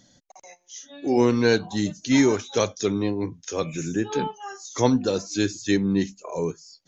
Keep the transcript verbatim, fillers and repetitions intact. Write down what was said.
Ohne die geostationären Satelliten kommt das System nicht aus.